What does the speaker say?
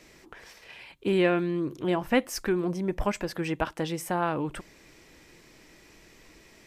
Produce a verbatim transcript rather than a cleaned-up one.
Et, euh, et en fait, ce que m'ont dit mes proches, parce que j'ai partagé ça autour